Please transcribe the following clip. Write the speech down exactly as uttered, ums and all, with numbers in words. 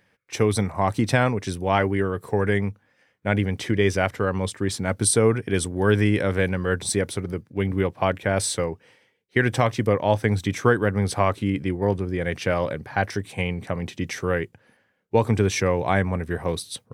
chosen Hockeytown, which is why we are recording not even two days after our most recent episode. It is worthy of an emergency episode of the Winged Wheel podcast. So here to talk to you about all things Detroit Red Wings hockey, the world of the N H L, and Patrick Kane coming to Detroit. Welcome to the show. I am one of your hosts,